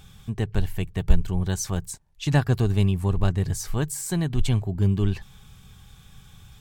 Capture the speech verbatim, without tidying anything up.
perfecte pentru un răsfăț. Și dacă tot veni vorba de răsfăț, să ne ducem cu gândul